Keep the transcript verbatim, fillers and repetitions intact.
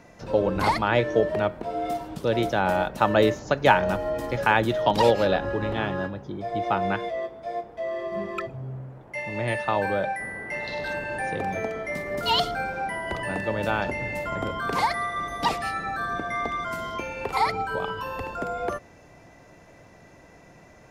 โทนนะครับมาให้ครบนะครับเพื่อที่จะทำอะไรสักอย่างนะคล้ายๆยึดครองโลกเลยแหละพูดง่ายๆนะเมื่อกี้ที่ฟังนะมันไม่ให้เข้าด้วยเซ็งเลยมันก็ไม่ได้ไปเถอะดีกว่า